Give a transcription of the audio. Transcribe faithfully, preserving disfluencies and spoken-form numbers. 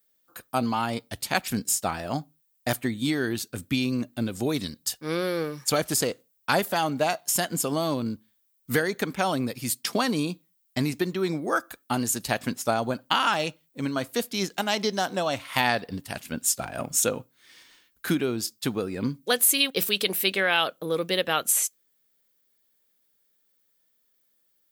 on my attachment style after years of being an avoidant. Mm. So I have to say, I found that sentence alone very compelling, that he's twenty and he's been doing work on his attachment style when I am in my fifties and I did not know I had an attachment style. So kudos to William. Let's see if we can figure out a little bit about